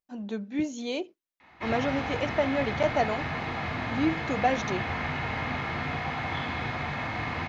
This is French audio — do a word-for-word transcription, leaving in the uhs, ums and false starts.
de Buziers, en majorité espagnols et catalans, vivent au Bages.